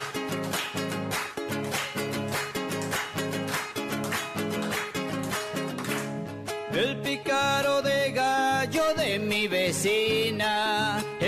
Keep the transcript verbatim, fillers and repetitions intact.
El pícaro de gallo de mi vecina.